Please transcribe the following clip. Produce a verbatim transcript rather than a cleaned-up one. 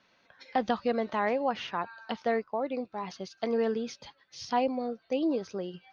A documentary was shot of the recording process and released simultaneously.